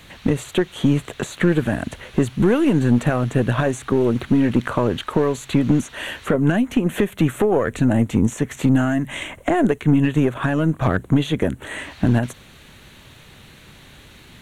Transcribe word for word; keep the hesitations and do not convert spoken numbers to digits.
Mister Keith Sturtevant. His brilliant and talented high school and community college choral students from nineteen fifty-four to nineteen sixty-nine, and the community of Highland Park, Michigan. And that's